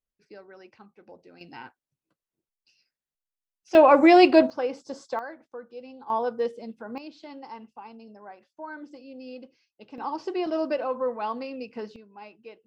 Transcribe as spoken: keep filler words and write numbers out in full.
feel really comfortable doing that. So a really good place to start for getting all of this information and finding the right forms that you need. It can also be a little bit overwhelming because you might get